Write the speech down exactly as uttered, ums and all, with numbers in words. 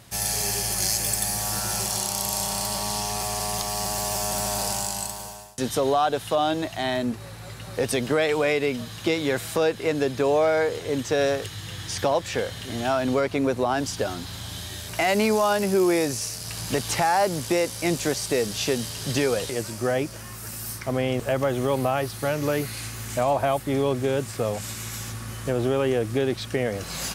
It's a lot of fun, and it's a great way to get your foot in the door into sculpture, you know, and working with limestone. Anyone who is the tad bit interested should do it. It's great. I mean, everybody's real nice, friendly. They all help you real good, so it was really a good experience.